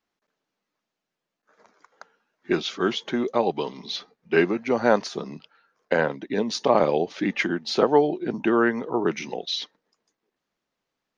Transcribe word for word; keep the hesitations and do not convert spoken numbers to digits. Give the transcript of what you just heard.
His first two albums, "David Johansen" and "In Style", featured several enduring originals.